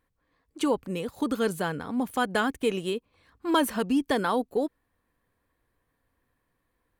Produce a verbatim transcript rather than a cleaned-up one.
جو اپنے خود غرضانہ مفادات کے لیے مذہبی تناؤ کو